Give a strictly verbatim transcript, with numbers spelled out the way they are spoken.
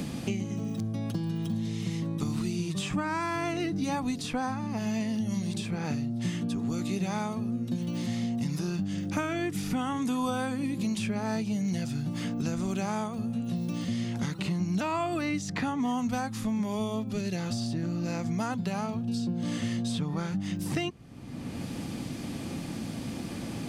But we tried, yeah we tried, we tried to work it out. And the hurt from the work and trying never leveled out. I can always come on back for more, but I still have my doubts. So I think